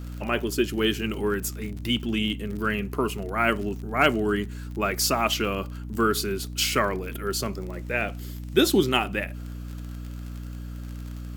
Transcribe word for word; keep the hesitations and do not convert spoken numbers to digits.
a Michael situation, or it's a deeply ingrained personal rival rivalry like Sasha versus Charlotte or something like that. This was not that.